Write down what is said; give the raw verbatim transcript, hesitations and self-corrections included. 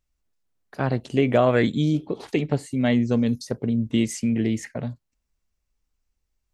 Cara, que legal, velho. E quanto tempo, assim, mais ou menos, pra você aprender esse inglês, cara?